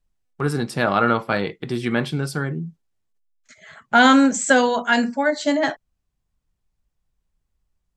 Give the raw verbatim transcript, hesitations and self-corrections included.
What does it entail? I don't know if I did you mention this already? Um, so unfortunately,